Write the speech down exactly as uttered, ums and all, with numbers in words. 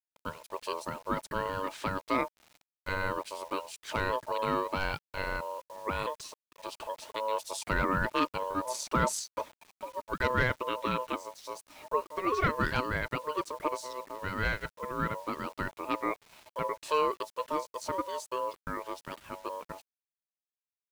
which is the political shelter, uh, which is a men's child. We know that um, Red just continues to scare it, and it's just, we're gonna happen in that, because it's just, well, there is ever gonna happen, we get some criticism from Red, when we're in the Red Dead. Number two, it's because some of these things are just been happening.